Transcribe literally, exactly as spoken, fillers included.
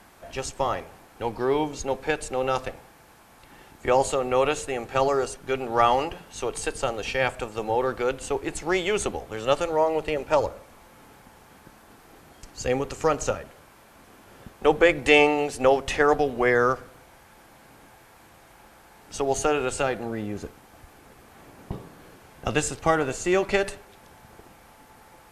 just fine. No grooves, no pits, no nothing. If you also notice, the impeller is good and round, so it sits on the shaft of the motor good, so it's reusable. There's nothing wrong with the impeller. Same with the front side. No big dings, no terrible wear. So we'll set it aside and reuse it. Now this is part of the seal kit.